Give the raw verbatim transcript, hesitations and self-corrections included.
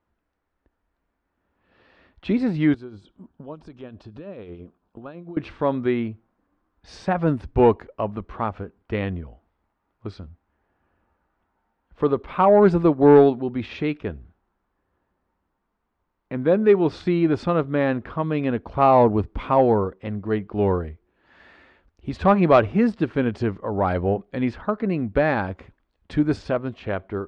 Jesus uses, once again today, language from the seventh book of the prophet Daniel. Listen. For the powers of the world will be shaken, and then they will see the Son of Man coming in a cloud with power and great glory. He's talking about his definitive arrival, and he's hearkening back to the seventh chapter